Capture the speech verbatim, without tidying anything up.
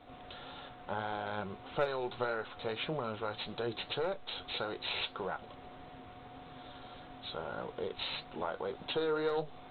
Um, failed verification when I was writing data correct, so it's scrap. So it's lightweight material,